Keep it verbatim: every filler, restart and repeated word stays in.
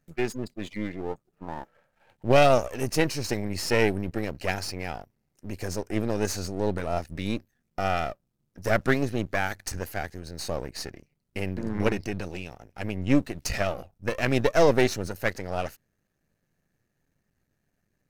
business as usual tomorrow? Well, it's interesting when you say, when you bring up gassing out, because even though this is a little bit offbeat, uh, that brings me back to the fact it was in Salt Lake City and mm-hmm. what it did to Leon. I mean, you could tell that, I mean, the elevation was affecting a lot of